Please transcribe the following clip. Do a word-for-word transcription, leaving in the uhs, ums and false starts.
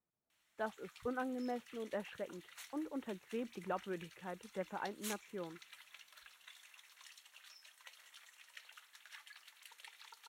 Das ist unangemessen und erschreckend und untergräbt die Glaubwürdigkeit der Vereinten Nationen.